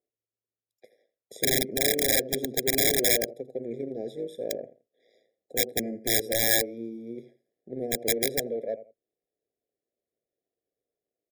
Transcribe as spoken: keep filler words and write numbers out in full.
Sí, no, mira, yo siento que me voy a harto con el gimnasio, o sea, como que uno empieza y uno va progresando rápido.